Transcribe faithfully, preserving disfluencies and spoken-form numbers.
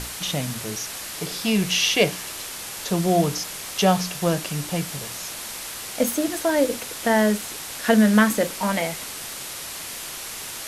chambers, a huge shift towards just working paperless. It seems like there's kind of a massive honest